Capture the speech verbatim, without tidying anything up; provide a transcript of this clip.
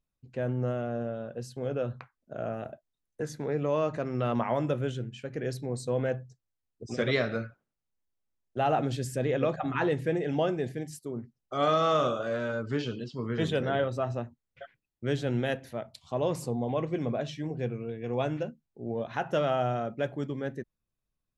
كان آه، اسمه ايه ده؟ آه، اسمه ايه اللي هو كان مع واندا فيجن؟ مش فاكر اسمه بس هو مات. اللي هو السريع ده. ده. لا لا، مش السريع، اللي هو كان معاه الانفينيتي المايند انفينيتي ستون. آه, آه فيجن، اسمه فيجن فيجن، ايوه تقريبا. صح صح. فيجن مات، فخلاص هم مارفل ما بقاش يوم غير غير واندا، وحتى بلاك ويدو ماتت.